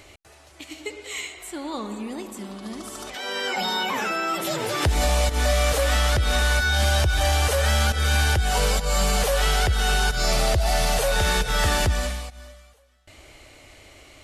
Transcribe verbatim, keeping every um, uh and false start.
So, you really do this?